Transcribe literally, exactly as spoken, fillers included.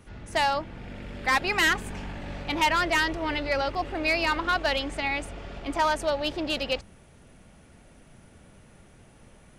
So grab your mask and head on down to one of your local Premier Yamaha boating centers and tell us what we can do to get